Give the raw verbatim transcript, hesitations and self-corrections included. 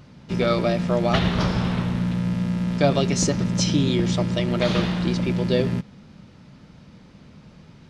You go away for a while. Go have like a sip of tea or something, whatever these people do.